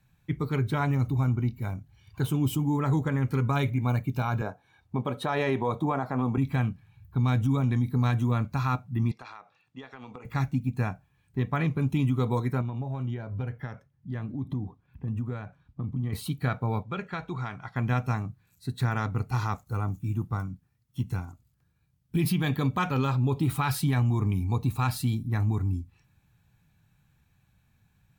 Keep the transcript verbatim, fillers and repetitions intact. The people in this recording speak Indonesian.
di pekerjaan yang Tuhan berikan. Kita sungguh-sungguh melakukan yang terbaik di mana kita ada, mempercayai bahwa Tuhan akan memberikan kemajuan demi kemajuan, tahap demi tahap. Dia akan memberkati kita. Dan yang paling penting juga bahwa kita memohon Dia berkat yang utuh, dan juga mempunyai sikap bahwa berkat Tuhan akan datang secara bertahap dalam kehidupan kita. Prinsip yang keempat adalah motivasi yang murni. Motivasi yang murni.